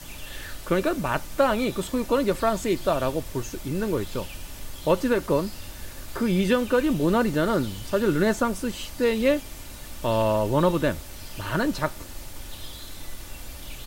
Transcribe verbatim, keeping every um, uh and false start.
그러니까 마땅히 그 소유권은 이제 프랑스에 있다라고 볼 수 있는 거였죠. 어찌됐건 그 이전까지 모나리자는 사실 르네상스 시대의 어, 원 오브 댐 많은 작품